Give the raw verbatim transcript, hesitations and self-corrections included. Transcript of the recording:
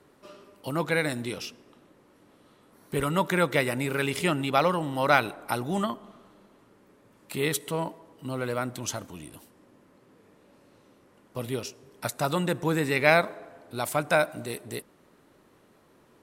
o no creer en Dios. Pero no creo que haya ni religión ni valor moral alguno que esto no le levante un sarpullido. Por Dios, ¿hasta dónde puede llegar la falta de, de